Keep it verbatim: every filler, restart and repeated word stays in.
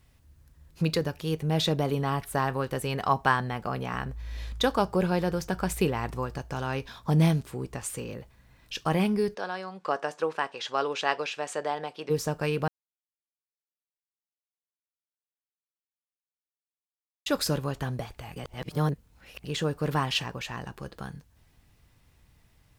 Micsoda két mesebeli nátszál volt az én apám meg anyám. Csak akkor hajladoztak, ha szilárd volt a talaj, ha nem fújt a szél. S a rengő talajon katasztrófák és valóságos veszedelmek időszakaiban sokszor voltam beteg, és olykor válságos állapotban.